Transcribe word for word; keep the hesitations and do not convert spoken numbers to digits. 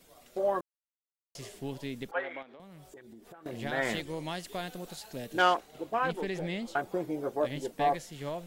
esse furto e depois abandona, já chegou mais de quarenta motocicletas. Infelizmente, a gente pega esse jovem